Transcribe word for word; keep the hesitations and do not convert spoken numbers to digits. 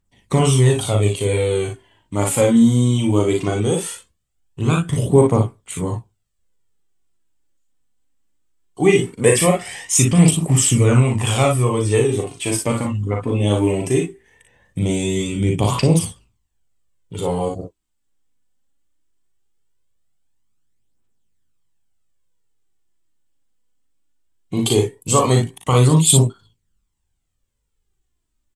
Quand je vais être avec euh, ma famille ou avec ma meuf, là, pourquoi pas, tu vois? Oui, bah tu vois, c'est pas un truc où je suis vraiment grave heureux d'y aller, genre, tu vois, c'est pas comme un japonais à volonté, mais, mais par contre, genre, euh, ok, genre, mais par exemple, si on,